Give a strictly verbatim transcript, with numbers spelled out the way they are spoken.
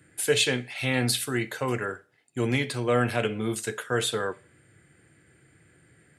efficient hands-free coder, you'll need to learn how to move the cursor